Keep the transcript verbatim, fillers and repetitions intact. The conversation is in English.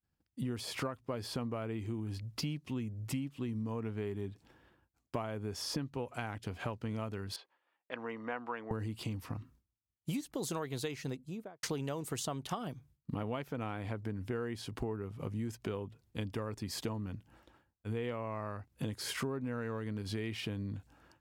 you're struck by somebody who is deeply, deeply motivated by the simple act of helping others and remembering where he came from. YouthBuild is an organization that you've actually known for some time. My wife and I have been very supportive of YouthBuild and Dorothy Stoneman. They are an extraordinary organization